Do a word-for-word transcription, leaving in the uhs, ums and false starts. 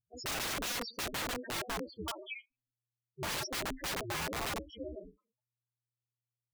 much.